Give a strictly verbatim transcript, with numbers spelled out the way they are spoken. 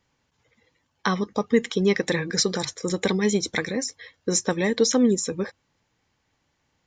А вот попытки некоторых государств затормозить прогресс заставляют усомниться в их